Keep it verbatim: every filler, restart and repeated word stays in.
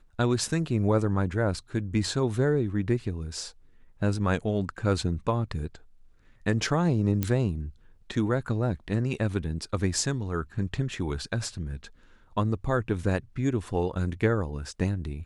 I was thinking whether my dress could be so very ridiculous as my old cousin thought it, and trying in vain to recollect any evidence of a similar contemptuous estimate on the part of that beautiful and garrulous dandy.